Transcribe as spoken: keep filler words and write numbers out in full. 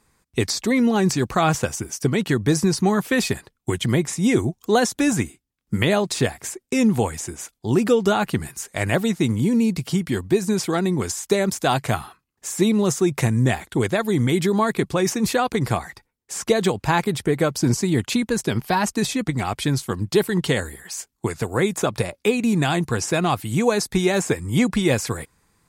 It streamlines your processes to make your business more efficient, which makes you less busy. Mail checks, invoices, legal documents, and everything you need to keep your business running with Stamps dot com. Seamlessly connect with every major marketplace and shopping cart. Schedule package pickups and see your cheapest and fastest shipping options from different carriers, with rates up to eighty-nine percent off U S P S and U P S rates.